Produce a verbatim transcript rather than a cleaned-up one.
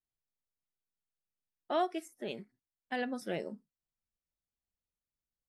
Ok, está bien. Hablamos luego.